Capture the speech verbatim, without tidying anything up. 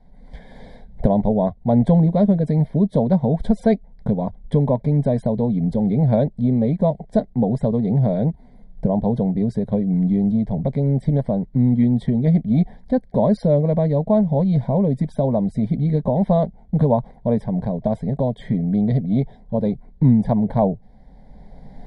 特朗普話：民眾了解佢嘅政府做得好出色。佢話中國經濟受到嚴重影響，而美國則冇受到影響。特朗普仲表示佢唔願意同北京簽一份唔完全嘅協議，一改上個禮拜有關可以考慮接受臨時協議嘅講法。咁佢話：我哋尋求達成一個全面嘅協議，我哋唔尋求。